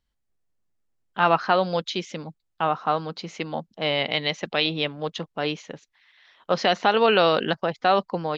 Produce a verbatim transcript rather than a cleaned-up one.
Ha bajado muchísimo, ha bajado muchísimo eh, en ese país y en muchos países. O sea, salvo lo- los estados como